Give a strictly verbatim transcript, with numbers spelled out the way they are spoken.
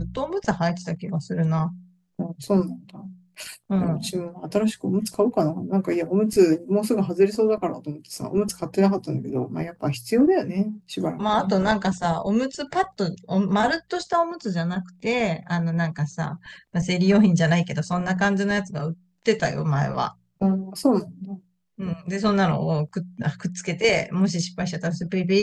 ずっとおむつ履いてた気がするな。あ、そうなんだ。いや、ううん。ちも新しくおむつ買おうかな。なんかいや、おむつもうすぐ外れそうだからと思ってさ、おむつ買ってなかったんだけど、まあやっぱ必要だよね。しばらくまあ、あね。となんかさ、おむつパッド、お、まるっとしたおむつじゃなくて、あのなんかさ、まあ、生理用品じゃないけど、そんな感じのやつが売ってたよ、前は。あ、そうなんだ。うん。で、そんなのをくっ、あくっつけて、もし失敗しちゃったら、ペイペイ